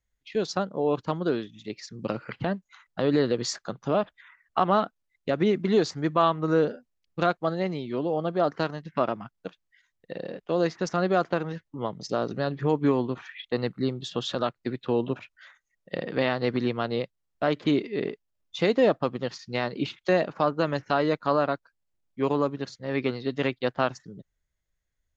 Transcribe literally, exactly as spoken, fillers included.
içiyorsan o ortamı da özleyeceksin bırakırken. Yani öyle de bir sıkıntı var. Ama ya bir biliyorsun bir bağımlılığı bırakmanın en iyi yolu ona bir alternatif aramaktır. Ee, dolayısıyla sana bir alternatif bulmamız lazım. Yani bir hobi olur, işte ne bileyim bir sosyal aktivite olur. Ee, veya ne bileyim hani belki e, şey de yapabilirsin. Yani işte fazla mesaiye kalarak yorulabilirsin. Eve gelince direkt yatarsın.